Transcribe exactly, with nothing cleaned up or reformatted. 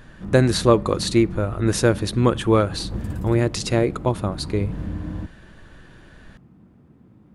Then the slope got steeper and the surface much worse, and we had to take off our ski.